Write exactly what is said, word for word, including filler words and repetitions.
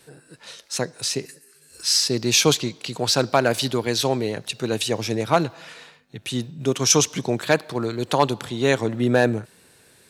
ça, c'est, c'est des choses qui ne concernent pas la vie d'oraison, mais un petit peu la vie en général. Et puis d'autres choses plus concrètes pour le, le temps de prière lui-même.